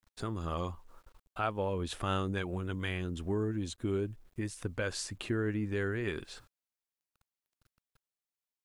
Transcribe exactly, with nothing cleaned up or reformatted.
Somehow, I've always found that when a man's word is good, it's the best security there is.